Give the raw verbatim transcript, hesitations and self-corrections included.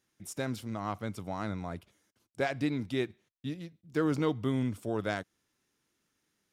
It stems from the offensive line, and like that didn't get. You, you, there was no boon for that.